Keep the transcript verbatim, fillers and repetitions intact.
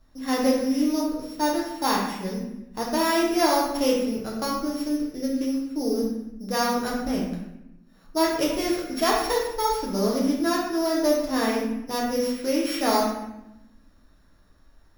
had a gleam of satisfaction at the idea of taking a complacent-looking fool down a peg. But it is just as possible he did not know at the time that his stray shot